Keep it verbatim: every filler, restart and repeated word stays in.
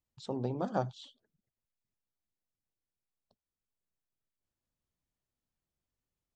São bem baratos.